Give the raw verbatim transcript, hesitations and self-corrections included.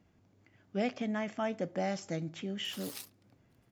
where can I find the best Lentil Soup